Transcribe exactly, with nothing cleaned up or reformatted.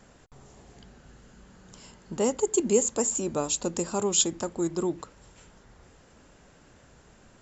да это тебе спасибо что ты хороший такой друг